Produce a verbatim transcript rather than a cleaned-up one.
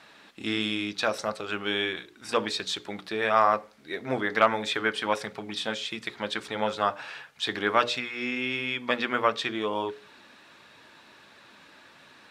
i czas na to, żeby zdobyć te trzy punkty, a jak mówię, gramy u siebie przy własnej publiczności, tych meczów nie można przegrywać i będziemy walczyli o